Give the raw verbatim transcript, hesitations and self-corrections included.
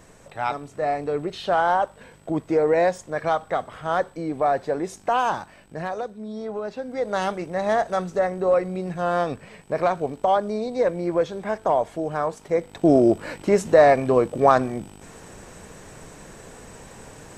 นำแสดงโดยริชาร์ดกูเตียเรสนะครับกับฮาร์ดอีวาเจลิสตานะฮะแล้วมีเวอร์ชันเวียดนามอีกนะฮะนำแสดงโดยมินฮางนะครับผมตอนนี้เนี่ยมีเวอร์ชันภาคต่อ Full House Take ทูที่แสดงโดยกวน